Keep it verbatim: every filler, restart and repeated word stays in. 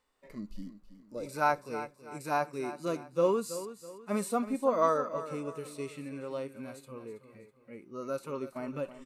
compete. Like, exactly, exactly. Like those. I mean, some people are okay with their station in their life, and that's totally okay, right? That's totally fine. But